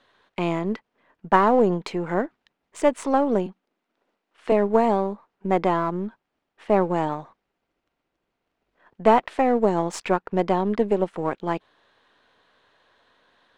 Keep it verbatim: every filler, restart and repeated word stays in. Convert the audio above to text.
and, bowing to her, said slowly, "Farewell, Madame, farewell." That farewell struck Madame de Villefort like